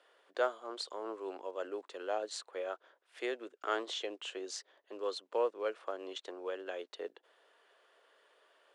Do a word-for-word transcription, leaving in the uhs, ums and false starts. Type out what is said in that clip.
Durham's own room overlooked a large square filled with ancient trees and was both well-furnished and well-lighted.